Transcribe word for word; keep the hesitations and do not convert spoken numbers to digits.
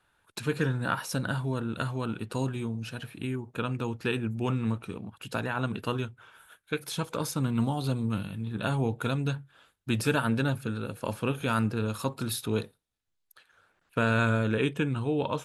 كنت فاكر ان احسن قهوة القهوة الايطالي ومش عارف ايه والكلام ده، وتلاقي البن مك- محطوط عليه علم ايطاليا. فاكتشفت اصلا ان معظم ان القهوة والكلام ده بيتزرع عندنا في ال- في افريقيا عند خط الاستواء. فلقيت ان هو